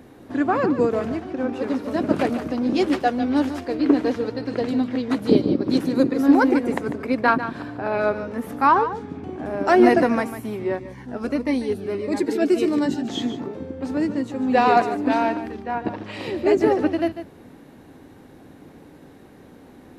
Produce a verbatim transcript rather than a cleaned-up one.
Открывают гору, а некоторые вообще... Пойдем туда, пока никто не едет, там немножечко видно даже вот эту долину привидений. Вот если вы присмотритесь, вот гряда э, скал э, а на этом так... массиве, вот это и есть долина. Лучше посмотрите на нашу джипу, посмотрите, на чем мы да, едем. Да, да, да. Вот этот